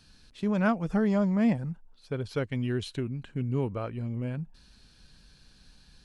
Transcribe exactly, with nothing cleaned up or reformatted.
"She went out with her young man," said a second-year student who knew about young men.